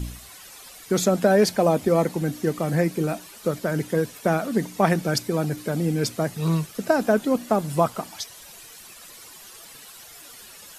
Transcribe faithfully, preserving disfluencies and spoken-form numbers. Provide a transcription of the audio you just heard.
jossa on tämä eskalaatioargumentti, joka on Heikillä, tuota, eli että tämä niin pahentaisi tilannetta ja niin edespäin. Mm. Ja tämä täytyy ottaa vakavasti.